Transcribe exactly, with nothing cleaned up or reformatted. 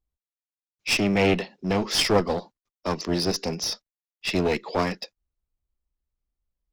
She made no struggle of resistance; she lay quiet.